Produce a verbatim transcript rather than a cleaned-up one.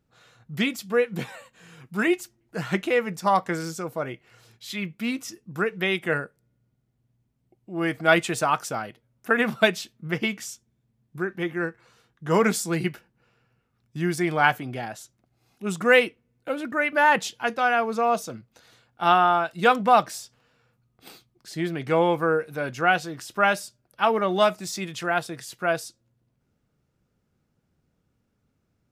Beats Britt... Beats... I can't even talk because this is so funny. She beats Britt Baker with nitrous oxide. Pretty much makes Britt Baker go to sleep using laughing gas. It was great. It was a great match. I thought that was awesome. Uh, Young Bucks, excuse me, go over the Jurassic Express. I would have loved to see the Jurassic Express